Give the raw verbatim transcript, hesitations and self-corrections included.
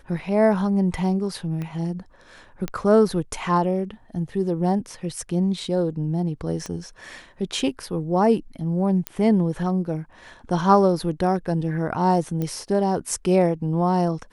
Her hair hung in tangles from her head. Her clothes were tattered, and through the rents her skin showed in many places. Her cheeks were white and worn thin with hunger. The hollows were dark under her eyes, and they stood out scared and wild.